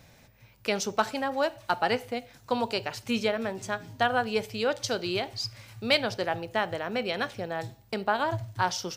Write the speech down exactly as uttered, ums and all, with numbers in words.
que en su página web aparece como que Castilla-La Mancha tarda dieciocho días, menos de la mitad de la media nacional, en pagar a sus